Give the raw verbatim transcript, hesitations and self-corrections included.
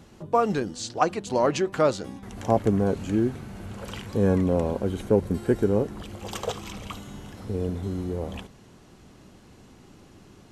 Abundance, like its larger cousin. Popping that jig, and uh, I just felt him pick it up, and he uh,